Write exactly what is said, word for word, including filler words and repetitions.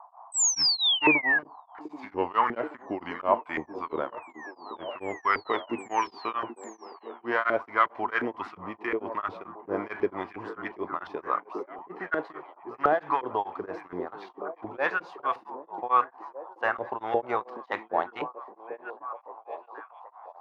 Първо, си въвел някакви координати за времето. Което, което може да са коя е сега поредното събитие от нашия, недетерминистично събитие от нашия запис. И ти, значи, знаеш горе-долу къде се намираш. Поглеждаш в твоята сцена хронология от чекпоинти,